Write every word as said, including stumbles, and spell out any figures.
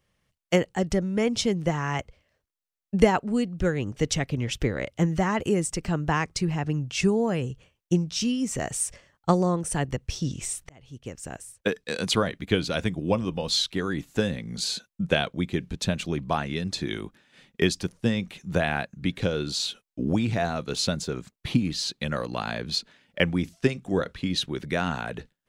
a, a dimension that that would bring the check in your spirit. And that is to come back to having joy in Jesus alongside the peace that he gives us. That's right, because I think one of the most scary things that we could potentially buy into is to think that because we have a sense of peace in our lives and we think we're at peace with God,